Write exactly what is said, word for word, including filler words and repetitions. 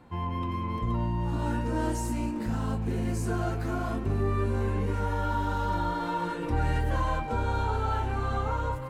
Our blessing cup is a communion with the blood of